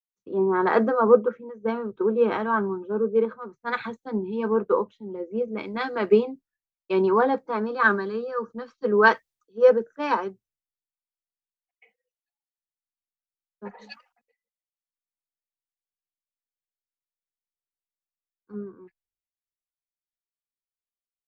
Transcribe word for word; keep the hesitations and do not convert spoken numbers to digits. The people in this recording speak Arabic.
يعني على قد ما برضه في ناس زي ما بتقولي قالوا على المونجارو دي رخمة، بس أنا حاسة إن هي برضه option لذيذ، لإنها ما بين يعني ولا بتعملي عملية وفي نفس الوقت هي بتساعد. صح. إمم، إمم.